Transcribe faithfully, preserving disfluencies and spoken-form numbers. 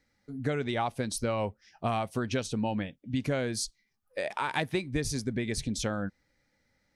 go to the offense, though, uh, for just a moment, because I, I think this is the biggest concern.